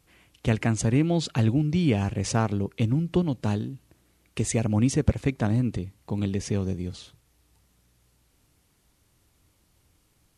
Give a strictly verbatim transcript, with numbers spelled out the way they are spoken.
que alcanzaremos algún día a rezarlo en un tono tal que se armonice perfectamente con el deseo de Dios.